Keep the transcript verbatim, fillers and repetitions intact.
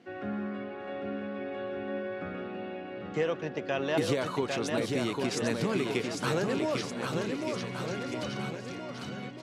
Я хочу знайти якісь недоліки, але не можу, але не можу, але не можу.